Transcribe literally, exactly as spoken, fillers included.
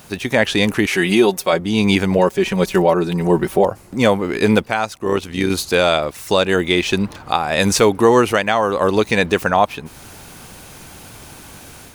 that you can actually increase your yields by being even more efficient with your water than you were before. You know, in the past, growers have used uh, flood irrigation, uh, and so growers right now are, are looking at different options.